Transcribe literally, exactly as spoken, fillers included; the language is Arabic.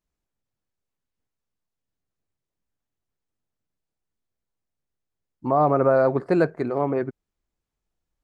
ما ما انا بقى قلت لك اللي هو ما